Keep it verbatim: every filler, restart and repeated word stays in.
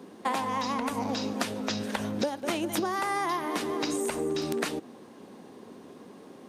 But think twice.